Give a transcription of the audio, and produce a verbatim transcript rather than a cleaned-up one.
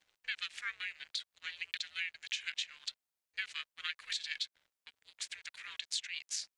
Never for a moment I lingered alone in the churchyard. Never when I quitted it, or walked through the crowded streets.